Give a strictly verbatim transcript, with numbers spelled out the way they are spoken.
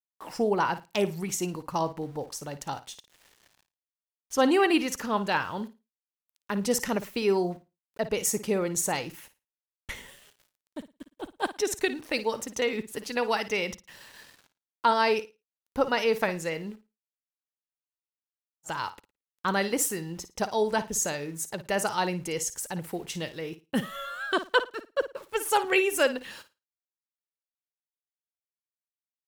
crawl out of every single cardboard box that I touched. So I knew I needed to calm down and just kind of feel a bit secure and safe. I just couldn't think what to do. So do you know what I did? I put my earphones in, app, and I listened to old episodes of Desert Island Discs and Fortunately. For some reason,